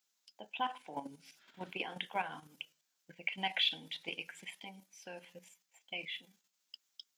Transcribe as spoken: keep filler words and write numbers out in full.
The platforms would be underground with a connection to the existing surface station.